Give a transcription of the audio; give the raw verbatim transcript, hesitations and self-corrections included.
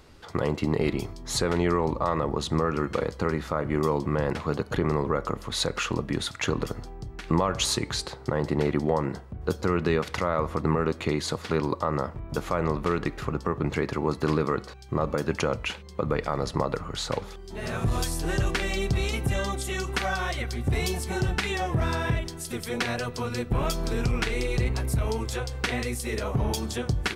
nineteen eighty. Seven-year-old Anna was murdered by a thirty-five-year-old man who had a criminal record for sexual abuse of children. March sixth, nineteen eighty-one. The third day of trial for the murder case of little Anna. The final verdict for the perpetrator was delivered, not by the judge, but by Anna's mother herself. Now hush, little baby, don't you cry, everything's gonna be alright. Stiffen that up, pull it up, little lady, I told ya, daddy's here to hold ya.